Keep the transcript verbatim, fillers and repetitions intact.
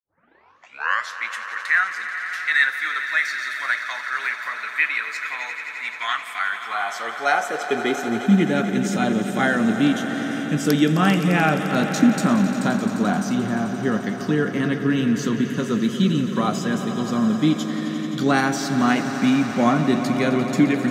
Beach in Port Townsend, and in a few other places is what I called earlier part of the video is called the bonfire glass, or glass that's been basically heated up inside of a fire on the beach. And so you might have a two-tone type of glass. You have here like a clear and a green. So because of the heating process that goes on on the beach, glass might be bonded together with two different